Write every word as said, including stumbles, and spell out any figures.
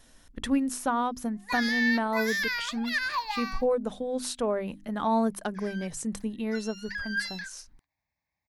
Between sobs and feminine maledictions, she poured the whole story in all its ugliness into the ears of the princess.